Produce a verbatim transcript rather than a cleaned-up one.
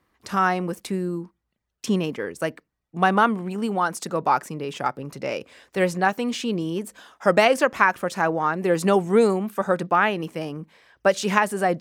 time with two teenagers. Like, my mom really wants to go Boxing Day shopping today. There's nothing she needs. Her bags are packed for Taiwan. There's no room for her to buy anything. But she has this idea